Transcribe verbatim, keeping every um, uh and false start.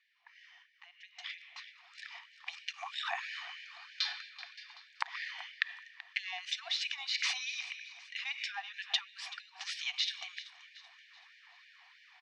Bitte, mon frère. Das Lustige war, heute war ja der Joe Dienst.